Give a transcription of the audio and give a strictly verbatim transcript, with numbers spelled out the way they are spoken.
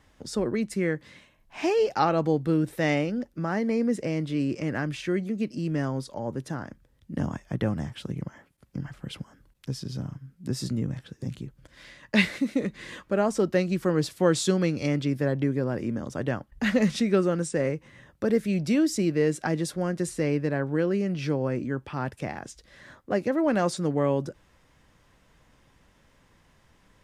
So it reads here, "Hey, Audible Boo Thing. My name is Angie, and I'm sure you get emails all the time." No, I, I don't actually. You're my, you're my first one. This is um this is new, actually. Thank you. But also thank you for, for assuming, Angie, that I do get a lot of emails. I don't. She goes on to say, "But if you do see this, I just wanted to say that I really enjoy your podcast. Like everyone else in the world,